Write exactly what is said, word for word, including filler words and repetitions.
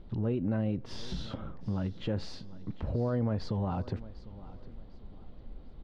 late nights, like just pouring my soul out to